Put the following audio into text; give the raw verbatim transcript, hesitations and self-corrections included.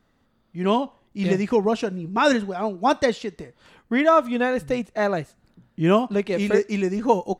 You know? Y yeah. le dijo Russia, ni madres, güey. I don't want that shit there. Read off United States allies. You know? Like y, le, y le dijo,